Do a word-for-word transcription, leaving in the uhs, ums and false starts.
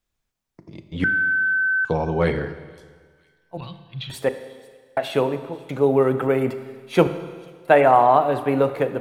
You go all the way here. Oh well, interesting. Surely Portugal were agreed. Should they are as we look at the